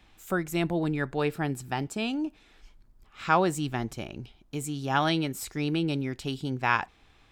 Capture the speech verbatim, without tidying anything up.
For example, when your boyfriend's venting, how is he venting? Is he yelling and screaming and you're taking that